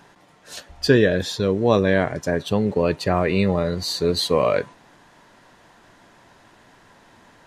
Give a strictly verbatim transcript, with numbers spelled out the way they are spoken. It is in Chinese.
这也是沃雷尔在中国教英文时所